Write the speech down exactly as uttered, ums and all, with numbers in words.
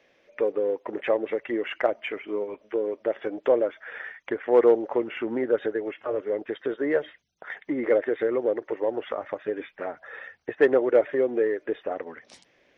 todo, como chamamos aquí, os cachos do, do, das centolas que foron consumidas e degustadas durante estes días, e gracias a elo, bueno, pues vamos a facer esta, esta inauguración de, desta árbore.